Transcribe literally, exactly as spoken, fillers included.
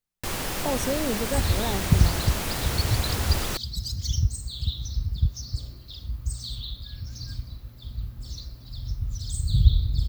哦，所以你是在荷兰是吗？